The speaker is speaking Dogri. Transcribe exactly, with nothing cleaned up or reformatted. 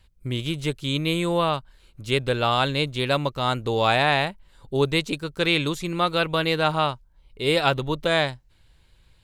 मिगी जकीन नेईं होआ जे दलाल ने जेह्ड़ा मकान दोआया ऐ, ओह्दे च इक घरेलू सिनमाघर बने दा हा। एह् अद्भुत ऐ!